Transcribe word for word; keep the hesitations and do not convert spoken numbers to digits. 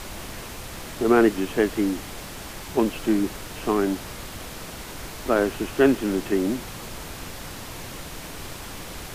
the manager says he wants to sign players to strengthen the team.